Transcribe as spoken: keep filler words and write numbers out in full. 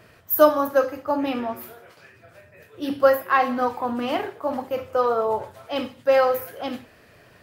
somos lo que comemos. Y pues al no comer, como que todo empeos, em,